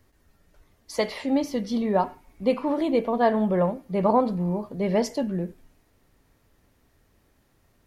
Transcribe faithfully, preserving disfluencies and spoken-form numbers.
Cette fumée se dilua, découvrit des pantalons blancs, des brandebourgs, des vestes bleues.